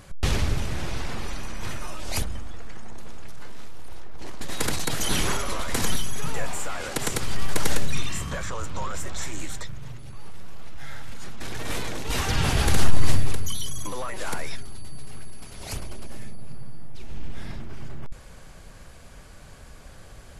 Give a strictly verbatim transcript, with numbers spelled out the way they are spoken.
Dead silence. Specialist bonus achieved. Blind eye.